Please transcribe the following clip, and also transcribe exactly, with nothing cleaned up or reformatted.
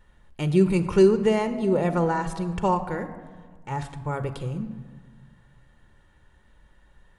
And you conclude then, you everlasting talker? Asked Barbicane.